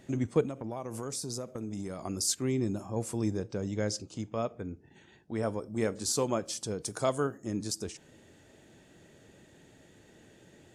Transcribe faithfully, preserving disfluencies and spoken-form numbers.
going to be putting up a lot of verses up on the uh, on the screen, and hopefully that uh, you guys can keep up. And we have we have just so much to, to cover in just a